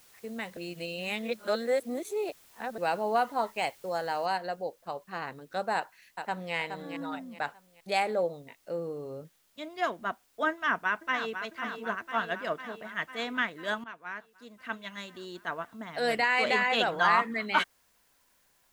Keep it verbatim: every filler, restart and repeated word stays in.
ขึ้นมาปีนี้ลดเลือดนี่สิแบบว่าเพราะว่าพอแก่ตัวแล้วอะระบบเผาผลาญมันก็แบบทำงานทำงานน้อยแบบแย่ลงอะเอองั้นเดี๋ยวแบบอ้วนแบบว่าไปไปทำธุระก่อนแล้วเดี๋ยวเธอไปหาเจ้ใหม่เรื่องแบบว่ากินทำยังไงดีแต่ว่าแหมเออได้ได้แบบว่าใน